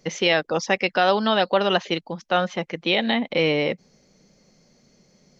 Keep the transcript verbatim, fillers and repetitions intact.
decía, o sea que cada uno de acuerdo a las circunstancias que tiene, eh,